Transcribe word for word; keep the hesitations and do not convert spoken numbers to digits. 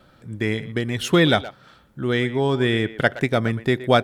de Venezuela, luego de prácticamente cuatro